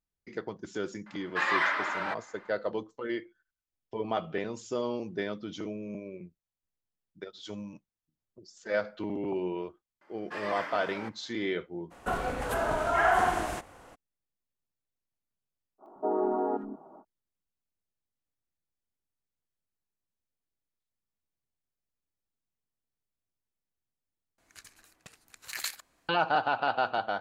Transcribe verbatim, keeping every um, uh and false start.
que aconteceu assim que você, tipo assim, nossa, que acabou que foi, foi uma bênção dentro de um dentro de um, um certo um, um aparente erro.